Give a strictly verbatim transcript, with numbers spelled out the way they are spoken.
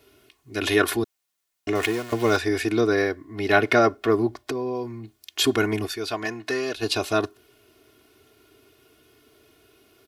del real food. Los ríos, ¿no? Por así decirlo, de mirar cada producto súper minuciosamente, rechazar